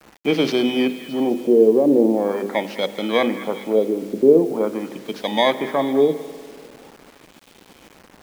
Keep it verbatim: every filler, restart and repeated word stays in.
This is a unique uh, running uh, concept and running test we're going to do. We're going to put some markers on the wall.